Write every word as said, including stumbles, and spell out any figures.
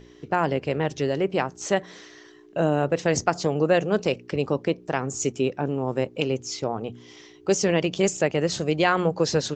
che emerge dalle piazze Uh, per fare spazio a un governo tecnico che transiti a nuove elezioni. Questa è una richiesta che adesso vediamo cosa succede.